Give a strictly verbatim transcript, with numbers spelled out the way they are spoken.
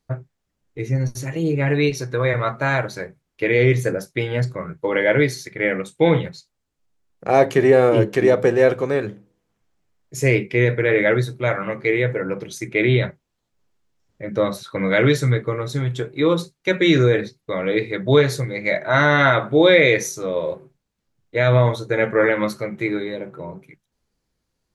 diciendo, salí, Garbizo, te voy a matar. O sea, quería irse a las piñas con el pobre Garbizo, se quería ir a los puños. Ah, quería, Y, quería y pelear con él. sí, quería pelear. Y Garbizo, claro, no quería, pero el otro sí quería. Entonces, cuando Garbizo me conoció, me dijo, ¿y vos qué apellido eres? Cuando le dije Bueso, me dije, ah, Bueso, ya vamos a tener problemas contigo. Y era como que,